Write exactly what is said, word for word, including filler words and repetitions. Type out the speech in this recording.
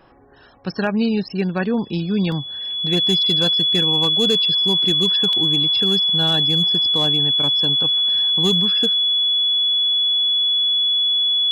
По сравнению с январем-июнем две тысячи двадцать первого года число прибывших увеличилось на одиннадцать целых пять десятых процента, выбывших